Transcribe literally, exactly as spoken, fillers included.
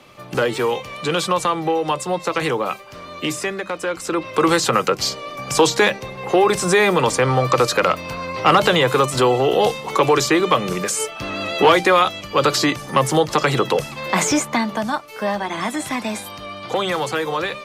代表地主の参謀松本隆弘が一線で活躍するプロフェッショナルたち、そして法律税務の専門家たちからあなたに役立つ情報を深掘りしていく番組です。お相手は私松本隆弘とアシスタントの桑原あずさです。今夜も最後まで